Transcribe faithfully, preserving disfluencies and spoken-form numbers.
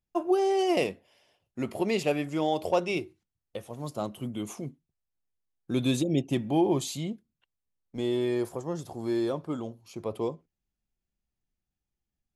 Ah ouais! Le premier, je l'avais vu en trois D. Et franchement, c'était un truc de fou. Le deuxième était beau aussi, mais franchement, j'ai trouvé un peu long. Je sais pas toi.